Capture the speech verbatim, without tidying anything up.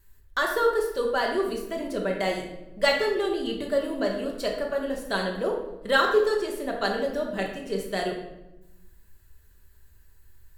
అశోక స్తూపాలు విస్తరించబడ్డాయి, గతంలోని ఇటుకలు మరియు చెక్క పనుల స్థానంలో రాతితో చేసిన పనులతో భర్తీ చేస్తారు.